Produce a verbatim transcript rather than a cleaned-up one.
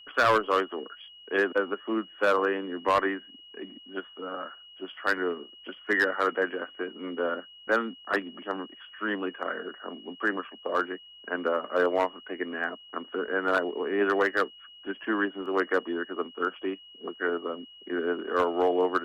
sour is always the worst. It, the food's settling, your body's just uh, just trying to just figure out how to digest it, and uh, then I become extremely tired. I'm pretty much lethargic, and uh, I want to take a nap. I'm th- and then I either wake up. There's two reasons to wake up: either because I'm thirsty, or because I'm either or a rollover